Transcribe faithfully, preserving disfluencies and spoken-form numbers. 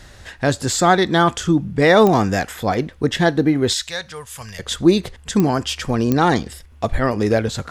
has decided now to bail on that flight, which had to be rescheduled from next week to March twenty-ninth. Apparently that is a